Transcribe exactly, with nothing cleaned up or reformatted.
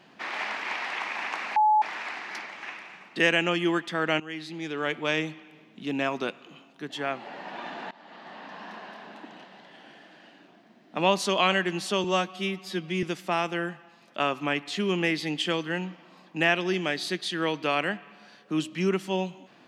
Dad, I know you worked hard on raising me the right way. You nailed it. Good job. I'm also honored and so lucky to be the father of my two amazing children, Natalie, my six-year-old daughter, who's beautiful,